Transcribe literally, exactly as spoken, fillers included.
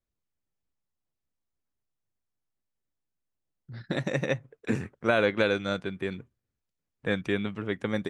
Claro, claro, no, te entiendo. Te entiendo perfectamente.